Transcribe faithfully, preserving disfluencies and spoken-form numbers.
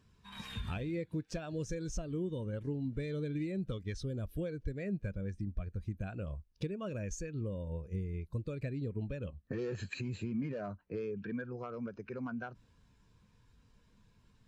Ahí escuchamos el saludo de Rumbero del Viento, que suena fuertemente a través de Impacto Gitano. Queremos agradecerlo eh, con todo el cariño, Rumbero. Eh, sí, sí, mira, eh, en primer lugar, hombre, te quiero mandar